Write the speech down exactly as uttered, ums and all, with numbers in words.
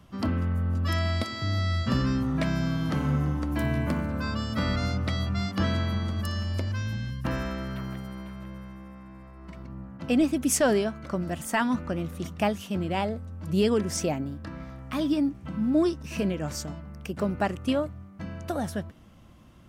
En este episodio conversamos con el fiscal general Diego Luciani, alguien muy generoso que compartió toda su experiencia.